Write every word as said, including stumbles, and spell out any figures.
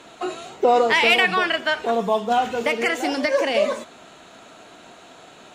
तोर एटा कोन रे तो बग्गा देखरे सिनु देखरे